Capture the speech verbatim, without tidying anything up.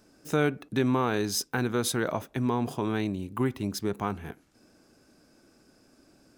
Third demise anniversary of Imam Khomeini. Greetings be upon him.